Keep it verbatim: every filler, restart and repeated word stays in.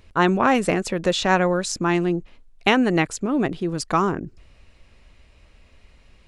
I'm wise, answered the shadower, smiling, and the next moment he was gone.